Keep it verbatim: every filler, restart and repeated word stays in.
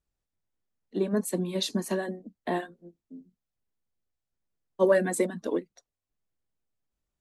ليه ما نسميهاش مثلا آم، قوامة زي ما انت قلت؟